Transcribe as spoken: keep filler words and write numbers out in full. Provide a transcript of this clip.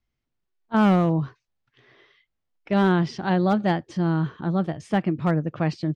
Oh, gosh, I love that, uh, I love that second part of the question